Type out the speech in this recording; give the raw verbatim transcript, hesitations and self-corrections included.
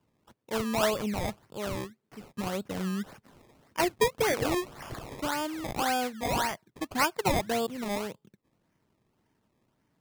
or know enough or just know things. I think there is some of that to talk about, though, you know,